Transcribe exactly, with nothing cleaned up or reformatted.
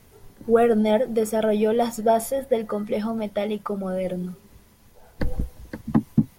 Werner desarrolló las bases del complejo metálico moderno.